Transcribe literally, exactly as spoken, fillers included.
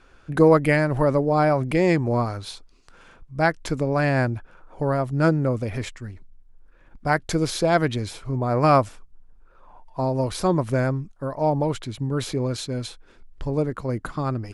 Go again where the wild game was, back to the land whereof none know the history, back to the savages whom I love, although some of them are almost as merciless as political economy.